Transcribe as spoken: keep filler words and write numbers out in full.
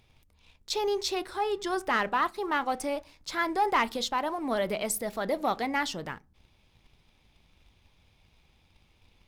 چنین چک‌هایی جز در برخی مقاطع چندان در کشورمون مورد استفاده واقع نشدن.